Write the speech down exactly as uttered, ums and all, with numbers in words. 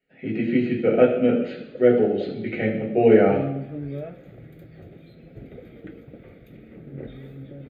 He defeated the Udmurt rebels and became a boyar.